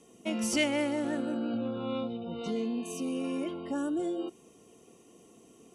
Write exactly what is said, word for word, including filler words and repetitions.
Exhale, I didn't see it coming.